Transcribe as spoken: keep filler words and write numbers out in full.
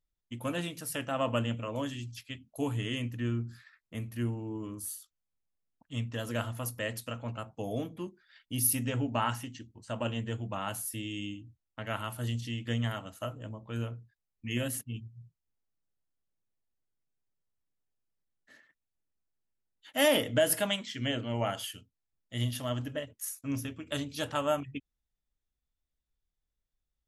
E quando a gente acertava a balinha para longe, a gente tinha que correr entre, o- entre os entre as garrafas P E Ts para contar ponto. E se derrubasse, tipo, se a balinha derrubasse a garrafa, a gente ganhava, sabe? É uma coisa meio assim. É, basicamente mesmo, eu acho. A gente chamava de bets. Eu não sei porque a gente já tava.